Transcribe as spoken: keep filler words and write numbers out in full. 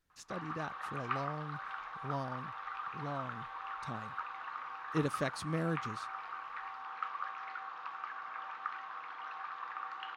Study that for a long, long, long time. It affects marriages.